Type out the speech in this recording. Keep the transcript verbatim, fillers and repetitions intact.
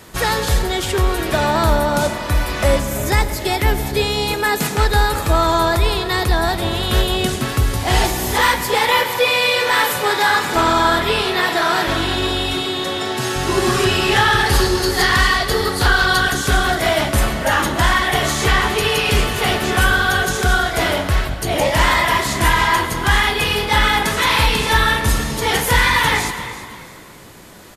نشون داد عزت گرفتیم از خدا خاری نداریم، عزت گرفتیم از خدا خاری نداریم. گویا روز دوچار شده رهبر شهید تکرار شده، پدرش رفت ولی در میدان پسرش